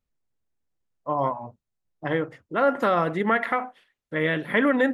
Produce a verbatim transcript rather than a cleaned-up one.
آه، آه، أيوه، لأ أنت دي معاك حق، هي الحلو إن أنت